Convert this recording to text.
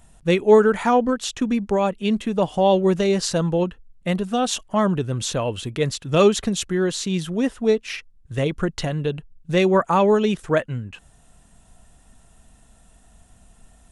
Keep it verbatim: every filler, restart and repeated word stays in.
They ordered halberds to be brought into the hall where they assembled, and thus armed themselves against those conspiracies with which they pretended they were hourly threatened.